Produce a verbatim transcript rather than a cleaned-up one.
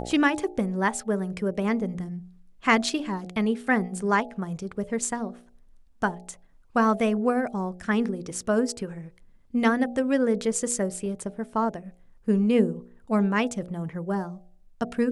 She might have been less willing to abandon them had she had any friends like-minded with herself. But, while they were all kindly disposed to her, none of the religious associates of her father, who knew, or might have known her well, approved